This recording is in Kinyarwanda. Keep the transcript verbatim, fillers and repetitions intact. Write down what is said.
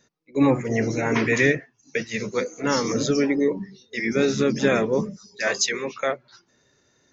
rw Umuvunyi bwa mbere bagirwa inama z uburyo ibibazo byabo byakemuka